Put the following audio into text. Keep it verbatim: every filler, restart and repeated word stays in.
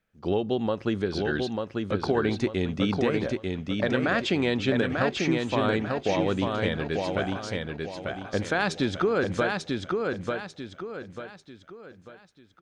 Global monthly visitors, Global monthly visitors according to Indeed according data, to Indeed and a matching engine that helps you find quality candidates, quality candidates fast. And fast is good, and fast is good, but fast is good, fast is good, fast is good.